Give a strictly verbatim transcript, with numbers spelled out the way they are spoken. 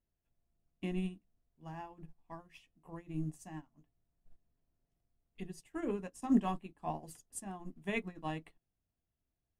any loud, harsh, grating sound. It is true that some donkey calls sound vaguely like